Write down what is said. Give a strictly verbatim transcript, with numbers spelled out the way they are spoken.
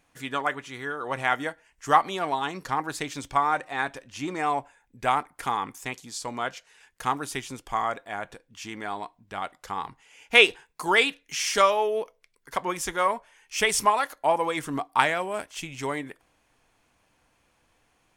If you don't like what you hear or what have you, drop me a line, conversationspod at gmail dot com. Thank you so much. conversationspod at gmail dot com. Hey, great show a couple weeks ago. Shay Smolik, all the way from Iowa. She joined